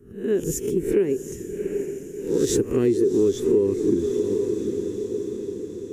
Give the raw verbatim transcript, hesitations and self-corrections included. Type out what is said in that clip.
That was Keith Wright. What a surprise it was for him.